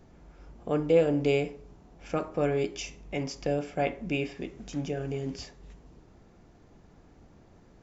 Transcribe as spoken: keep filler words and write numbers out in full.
Ondeh Ondeh Frog Porridge and Stir Fried Beef with Ginger Onions